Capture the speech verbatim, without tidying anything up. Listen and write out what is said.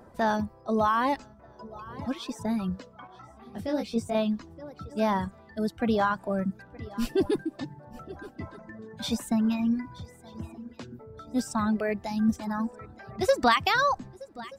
The a lot. What is she saying? I feel like she's saying, yeah, it was pretty awkward. She's singing. Just songbird things, you know. This is Blackout? This is Blackout?